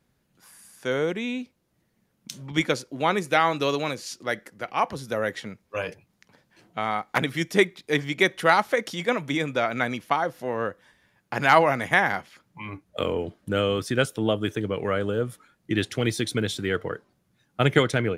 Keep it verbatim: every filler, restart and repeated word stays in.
thirty, because one is down, the other one is like the opposite direction. Right. Uh, and if you take, if you get traffic, you're gonna be in the ninety-five for an hour and a half. Mm. Oh no! See, that's the lovely thing about where I live. It is twenty-six minutes to the airport. I don't care what time you